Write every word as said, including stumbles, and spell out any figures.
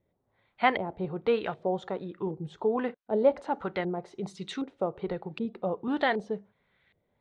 Han er P H D og forsker i åben skole og lektor på Danmarks Institut for Pædagogik og Uddannelse.